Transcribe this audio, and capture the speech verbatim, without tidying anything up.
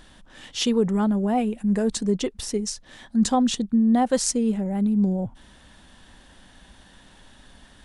She would run away and go to the gypsies, and Tom should never see her any more.